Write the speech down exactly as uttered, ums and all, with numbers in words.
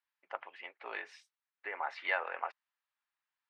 treinta por ciento es demasiado, demasiado.